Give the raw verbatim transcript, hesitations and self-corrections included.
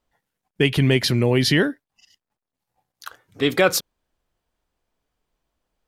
they can make some noise here. They've got some